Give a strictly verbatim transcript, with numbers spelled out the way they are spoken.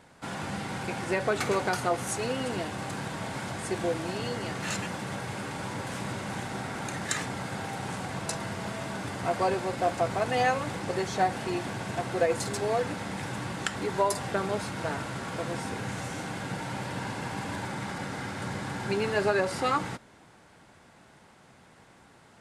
Quem quiser pode colocar salsinha, cebolinha. Agora eu vou tapar a panela, vou deixar aqui apurar esse molho e volto para mostrar para vocês. Meninas, olha só.